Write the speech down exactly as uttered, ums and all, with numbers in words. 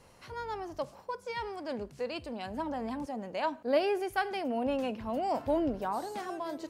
편안하면서도 코지한 무드 룩들이 좀 연상되는 향수였는데요. 레이지 선데이 모닝의 경우 봄, 여름에 한번 추천